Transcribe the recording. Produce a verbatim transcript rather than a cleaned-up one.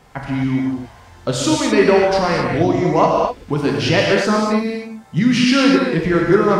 After you, assuming they don't try and blow you up with a jet or something, you should, if you're good enough